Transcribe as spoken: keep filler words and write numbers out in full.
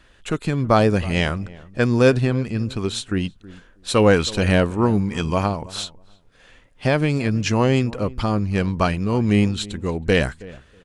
took him by the hand, and led him into the street, so as to have room in the house, having enjoined upon him by no means to go back.